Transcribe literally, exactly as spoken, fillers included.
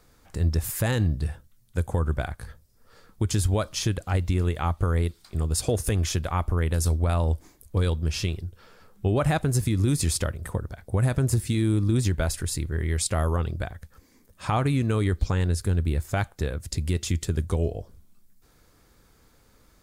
and defend the quarterback, which is what should ideally operate. You know, this whole thing should operate as a well-oiled machine. Well, what happens if you lose your starting quarterback? What happens if you lose your best receiver, your star running back? How do you know your plan is going to be effective to get you to the goal?